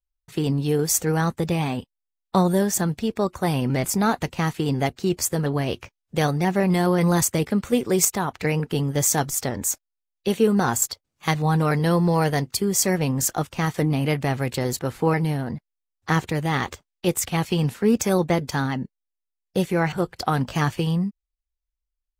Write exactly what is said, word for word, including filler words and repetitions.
caffeine use throughout the day. Although some people claim it's not the caffeine that keeps them awake, they'll never know unless they completely stop drinking the substance. If you must, have one or no more than two servings of caffeinated beverages before noon. After that, it's caffeine-free till bedtime. If you're hooked on caffeine,